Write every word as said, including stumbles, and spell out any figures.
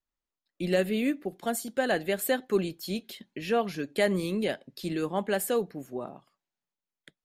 Il avait eu pour principal adversaire politique George Canning qui le remplaça au pouvoir.